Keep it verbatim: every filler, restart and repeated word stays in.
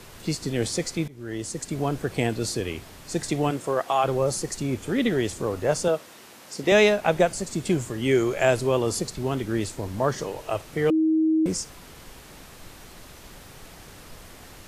Houston near sixty degrees, sixty-one for Kansas City, sixty-one for Ottawa, sixty-three degrees for Odessa. Sedalia, I've got sixty-two for you, as well as sixty-one degrees for Marshall. A fairly nice